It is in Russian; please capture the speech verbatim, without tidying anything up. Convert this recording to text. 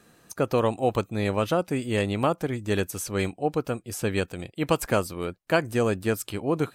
с которым опытные вожатые и аниматоры делятся своим опытом и советами и подсказывают, как делать детский отдых